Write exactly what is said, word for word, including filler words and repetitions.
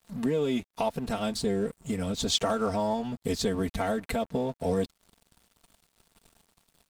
really, oftentimes they're, you know, it's a starter home, it's a retired couple, or it's